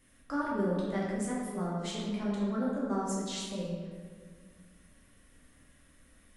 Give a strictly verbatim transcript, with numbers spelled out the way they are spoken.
God willed that Cosette's love should encounter one of the loves which stay.